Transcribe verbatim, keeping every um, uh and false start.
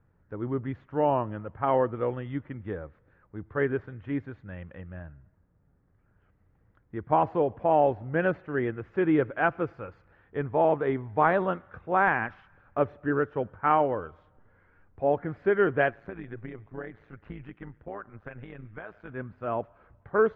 that we would be strong in the power that only you can give. We pray this in Jesus' name, amen. The Apostle Paul's ministry in the city of Ephesus involved a violent clash of spiritual powers. Paul considered that city to be of great strategic importance, and he invested himself personally